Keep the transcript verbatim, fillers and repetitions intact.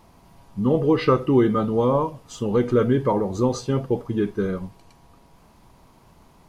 Nombreux châteaux et manoirs sont réclamés par leurs anciens propriétaires.